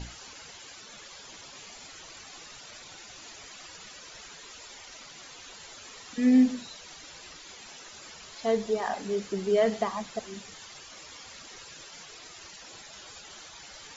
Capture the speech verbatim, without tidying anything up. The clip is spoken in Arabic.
مم. شادية بجد عسل.